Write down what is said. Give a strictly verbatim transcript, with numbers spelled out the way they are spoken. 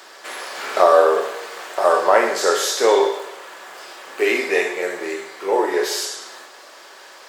our, our minds are still bathing in the glorious